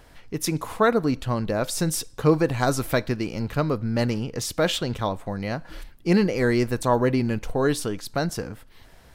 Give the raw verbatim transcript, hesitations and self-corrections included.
It's incredibly tone-deaf since COVID has affected the income of many, especially in California, in an area that's already notoriously expensive.